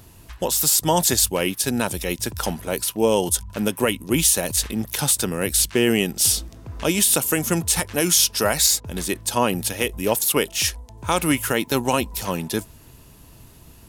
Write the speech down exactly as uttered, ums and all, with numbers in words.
What's the smartest way to navigate a complex world and the great reset in customer experience? Are you suffering from techno stress, and is it time to hit the off switch? How do we create the right kind of